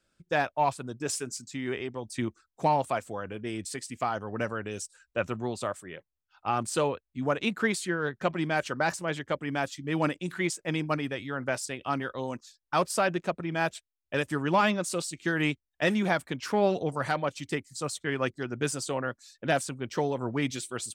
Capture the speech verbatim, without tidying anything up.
that off in the distance until you're able to qualify for it at age sixty-five or whatever it is that the rules are for you. Um, so you want to increase your company match or maximize your company match. You may want to increase any money that you're investing on your own outside the company match. And if you're relying on Social Security and you have control over how much you take from Social Security, like you're the business owner and have some control over wages versus